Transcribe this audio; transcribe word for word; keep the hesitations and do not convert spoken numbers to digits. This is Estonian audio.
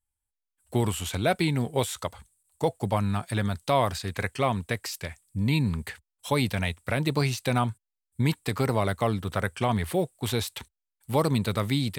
Kursuse läbinu oskab kokku panna elementaarseid reklaamtekste ning hoida neid brändipõhistena, mitte kõrvale kalduda reklaami fookusest, vormindada viide